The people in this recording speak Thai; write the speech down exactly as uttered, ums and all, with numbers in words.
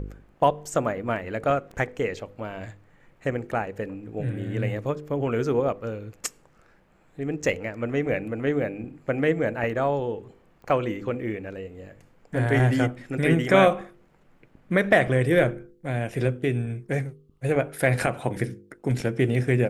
ป๊อปสมัยใหม่แล้วก็แพ็กเกจออกมาให้มันกลายเป็นวงนี้อะไรเงี้ยเพราะเพราะผมรู้สึกว่าแบบเออนี่มันเจ๋งอ่ะมันไม่เหมือนมันไม่เหมือนมันไม่เหมือนไอดอลเกาหลีคนอื่นอะไรอย่างเงี้ยมันเป็นดีมันเป็นดีมากไม่แปลกเลยที่แบบศิลปินไม่ใช่แบบแฟนคลับของกลุ่มศิลปินนี้คือจะ